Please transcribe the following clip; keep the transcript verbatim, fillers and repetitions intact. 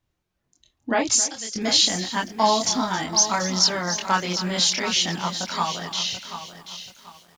Rights of admission at all times are reserved by the administration of the college.